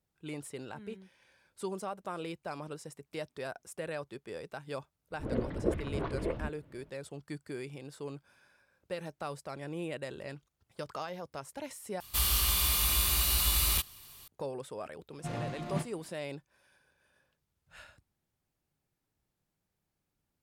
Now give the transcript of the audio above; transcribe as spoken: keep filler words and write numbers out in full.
linssin läpi. Mm. Suhun saatetaan liittää mahdollisesti tiettyjä stereotypioita jo lähtökohtaisesti liittyen sun älykkyyteen, sun kykyihin, sun perhetaustaan ja niin edelleen, jotka aiheuttaa stressiä koulusuoriutumiseen. Eli tosi usein